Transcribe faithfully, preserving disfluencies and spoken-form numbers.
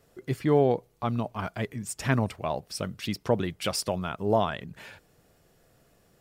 if you're, I'm not, I, it's ten or twelve, so she's probably just on that line.